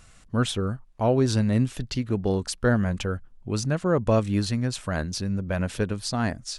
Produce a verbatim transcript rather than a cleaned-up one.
Mercer, always an indefatigable experimenter, was never above using his friends in the benefit of science.